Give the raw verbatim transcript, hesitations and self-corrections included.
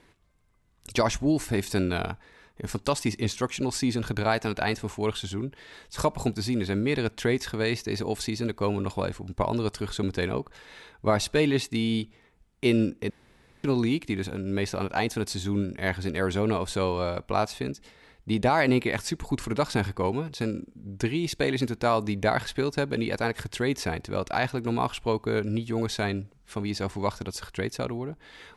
Josh Wolf heeft een, uh, een fantastisch instructional season gedraaid aan het eind van vorig seizoen. Het is grappig om te zien. Er zijn meerdere trades geweest deze offseason. Daar komen we nog wel even op een paar andere terug zo meteen ook. Waar spelers die in... in League, die dus meestal aan het eind van het seizoen ergens in Arizona of zo uh, plaatsvindt, die daar in één keer echt supergoed voor de dag zijn gekomen. Er zijn drie spelers in totaal die daar gespeeld hebben en die uiteindelijk getrade zijn. Terwijl het eigenlijk normaal gesproken niet jongens zijn van wie je zou verwachten dat ze getrade zouden worden.